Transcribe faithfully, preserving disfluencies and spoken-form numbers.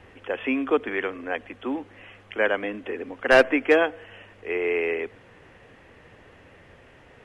Estas cinco tuvieron una actitud claramente democrática, eh,